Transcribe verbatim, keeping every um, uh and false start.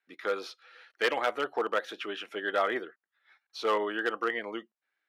because they don't have their quarterback situation figured out either. So you're going to bring in Luke